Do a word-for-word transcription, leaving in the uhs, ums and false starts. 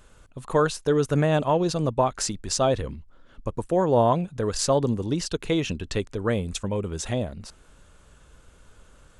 Of course, there was the man always on the box seat beside him, but before long there was seldom the least occasion to take the reins from out of his hands.